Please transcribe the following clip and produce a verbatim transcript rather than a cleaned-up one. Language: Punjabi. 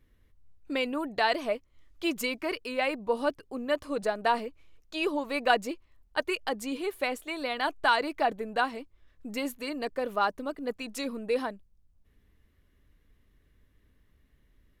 ਮੈਨੂੰ ਡਰ ਹੈ ਕੀ ਜੇਕਰ ਏ ਆਈ ਬਹੁਤ ਉੱਨਤ ਹੋ ਜਾਂਦਾ ਹੈ, ਕੀ ਹੋਵੇਗਾ ਜੇ ਅਤੇ ਅਜਿਹੇ ਫੈਸਲੇ ਲੈਣਾ ਤਾਰੇ ਕਰ ਦਿੰਦਾ ਹੈ ਜਿਸ ਦੇ ਨਕਰਵਾਤਮਕ ਨਤੀਜੇ ਹੁੰਦੇ ਹਨ।